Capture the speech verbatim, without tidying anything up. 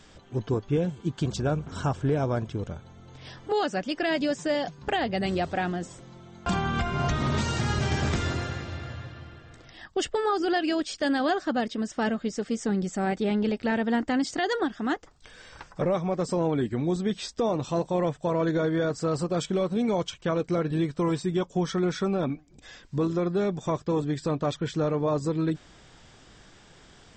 Utopiya, ikkinchidan xavfli avantyura. Bu Ozodlik radiosi, Pragadan gapiramiz. Ushbu mavzularga o'tishdan avval xabarchimiz Farruh Yusufiy so'nggi soat yangiliklari bilan tanishtiradi. Marhamat. Rahmat, assalomu alaykum. O'zbekiston Xalqaro fuqarolik aviatsiyasi tashkilotining ochiq kalitlar direktoriyasiga qo'shilishini bildirdi. Bu haqda O'zbekiston Tashqi ishlar vazirligi